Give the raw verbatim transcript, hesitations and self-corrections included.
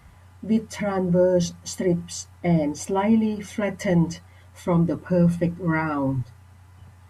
with transverse strips and slightly flattened from the perfect round.